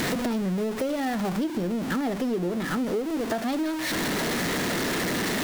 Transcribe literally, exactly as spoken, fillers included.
Hôm nay mình mua cái uh, hột huyết dưỡng não này là cái gì bổ não mình uống, người ta thấy nó